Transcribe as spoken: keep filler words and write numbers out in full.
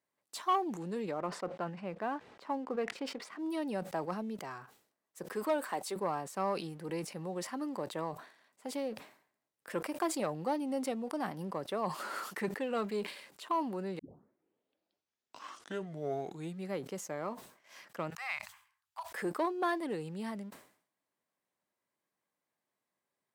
처음 문을 열었었던 해가 천구백칠십삼 년이었다고 합니다. 그래서 그걸 가지고 와서 이 노래의 제목을 삼은 거죠. 사실 그렇게까지 연관 있는 제목은 아닌 거죠. 그 클럽이 처음 문을 그게 뭐 의미가 있겠어요? 그런데 꼭 그것만을 의미하는